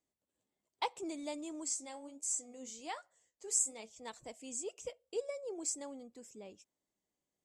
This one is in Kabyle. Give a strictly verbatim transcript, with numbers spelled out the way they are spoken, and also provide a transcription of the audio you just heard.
Akken llan imusnawen n tesnujya, tussnakt neɣ tafizikt, i llan imusnawen n tutlayt.